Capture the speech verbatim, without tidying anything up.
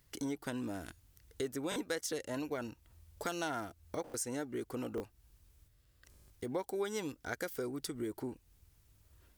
kenyi kwan ma edi wan betre enwan kwana okwosenya breku no do. Iboko wonyim akafa wutu breku.